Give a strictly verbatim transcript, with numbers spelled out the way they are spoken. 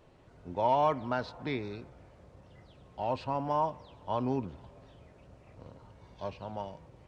God must be asama anurdha. Asama